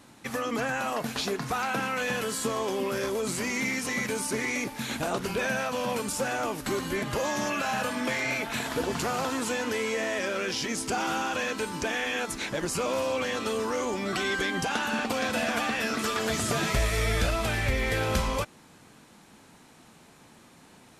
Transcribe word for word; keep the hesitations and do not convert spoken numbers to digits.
From hell, she'd fire in her soul. It was easy to see how the devil himself could be pulled out of me. There were drums in the air as she started to dance. Every soul in the room keeping time with their hands, and we sang, hey, oh, hey, oh.